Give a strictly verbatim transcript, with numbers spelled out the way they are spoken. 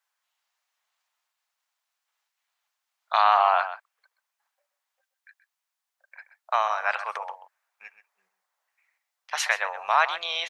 ああ、ああ、なるほど。うん。確かにでも周りに